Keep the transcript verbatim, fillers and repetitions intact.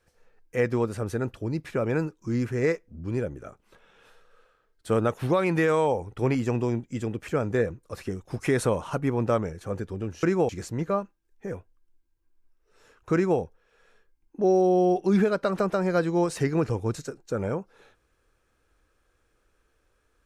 에드워드 삼 세는 돈이 필요하면 의회의 문이랍니다. 저 나 국왕인데요. 돈이 이 정도 이 정도 필요한데 어떻게 국회에서 합의 본 다음에 저한테 돈 좀 그리고 주시겠습니까? 해요. 그리고 뭐 의회가 땅땅땅 해가지고 세금을 더 거쳤잖아요.